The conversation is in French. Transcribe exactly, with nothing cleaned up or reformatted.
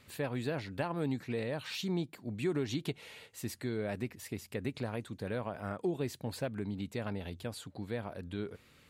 faire usage d'armes nucléaires, chimiques ou biologiques. C'est ce que a, c'est ce qu'a déclaré tout à l'heure un haut responsable militaire américain sous couvert de